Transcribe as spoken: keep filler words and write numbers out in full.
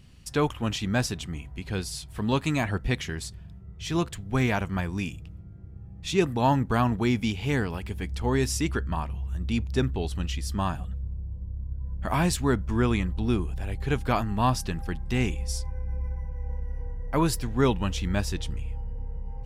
Stoked when she messaged me because, from looking at her pictures, she looked way out of my league. She had long brown wavy hair like a Victoria's Secret model and deep dimples when she smiled. Her eyes were a brilliant blue that I could have gotten lost in for days. I was thrilled when she messaged me.